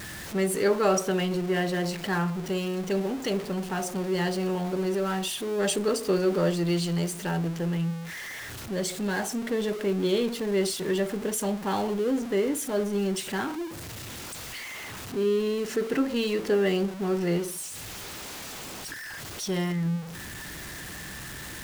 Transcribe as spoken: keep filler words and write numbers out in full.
Mas eu gosto também de viajar de carro. Tem, tem um bom tempo que eu não faço uma viagem longa, mas eu acho, acho gostoso. Eu gosto de dirigir na estrada também. Eu acho que o máximo que eu já peguei, deixa eu ver, eu já fui pra São Paulo duas vezes, sozinha de carro. E fui pro Rio também, uma vez. Que é